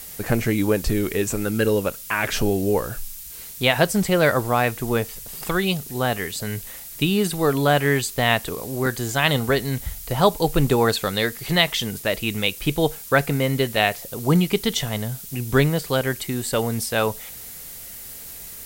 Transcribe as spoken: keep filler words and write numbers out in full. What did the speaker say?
the country you went to is in the middle of an actual war. Yeah, Hudson Taylor arrived with three letters, and these were letters that were designed and written to help open doors for him. They were connections that he'd make. People recommended that when you get to China, you bring this letter to so-and-so.